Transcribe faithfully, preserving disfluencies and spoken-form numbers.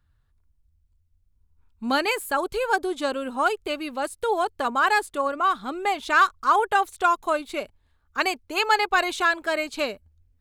મને સૌથી વધુ જરૂર હોય તેવી વસ્તુઓ તમારા સ્ટોરમાં હંમેશા આઉટ ઓફ સ્ટોક હોય છે અને તે મને પરેશાન કરે છે.